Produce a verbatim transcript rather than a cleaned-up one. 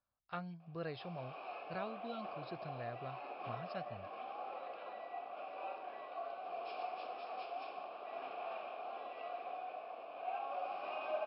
आं बोराय समाव रावबो आंखौ जोथोन लायाब्ला मा जागोन?